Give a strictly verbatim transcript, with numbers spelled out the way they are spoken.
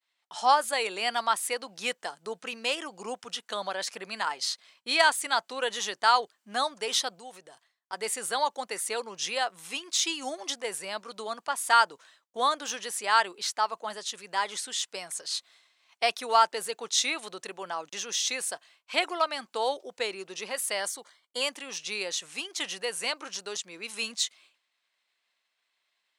Rosa Helena Macedo Guita, do primeiro grupo de câmaras criminais. E a assinatura digital não deixa dúvida. A decisão aconteceu no dia vinte e um de dezembro do ano passado, quando o judiciário estava com as atividades suspensas. É que o ato executivo do Tribunal de Justiça regulamentou o período de recesso entre os dias vinte de dezembro de dois mil e vinte